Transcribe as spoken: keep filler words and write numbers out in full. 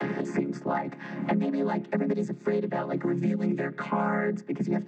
it seems like. And maybe like everybody's afraid about like revealing their cards because you have